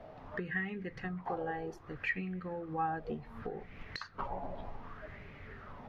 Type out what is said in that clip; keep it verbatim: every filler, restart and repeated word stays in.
Behind the temple lies the Tringle Wadi Fort.